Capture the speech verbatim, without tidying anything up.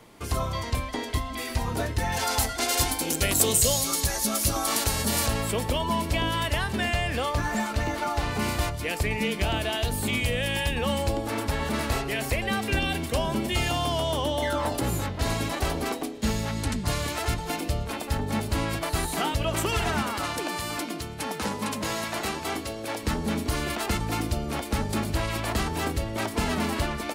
Tus besos son, son como caramelo, te hacen llegar al cielo, te hacen hablar con Dios.